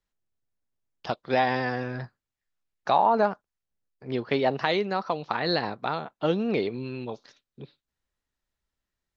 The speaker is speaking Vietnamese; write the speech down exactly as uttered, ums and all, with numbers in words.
Thật ra có đó, nhiều khi anh thấy nó không phải là báo ứng nghiệm một